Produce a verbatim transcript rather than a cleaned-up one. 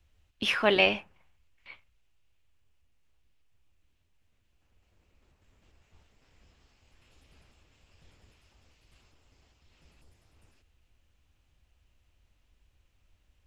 Híjole.